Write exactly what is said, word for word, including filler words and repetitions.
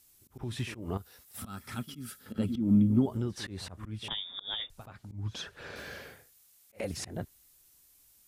positioner fra Kharkiv-regionen i nord ned til Zaporizhzhia, Bakhmut. Alexander,